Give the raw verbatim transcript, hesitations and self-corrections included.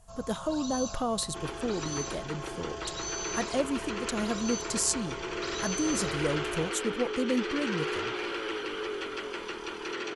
But the whole now passes before me again in thought, and everything that I have lived to see, and these are the old thoughts with what they may bring with them.